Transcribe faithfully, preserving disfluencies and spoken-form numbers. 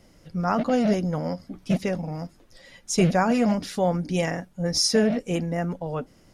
Malgré les noms différents, ces variantes forment bien un seul et même ordre.